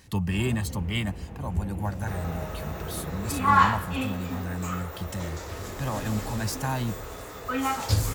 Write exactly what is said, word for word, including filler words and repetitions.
sto bene, sto bene, però voglio guardare negli occhi una persona. Adesso non ho la fortuna di guardare negli occhi te, però è un come stai